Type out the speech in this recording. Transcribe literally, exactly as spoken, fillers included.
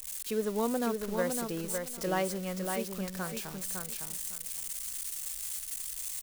She was a woman of perversities, delighting in frequent contrast.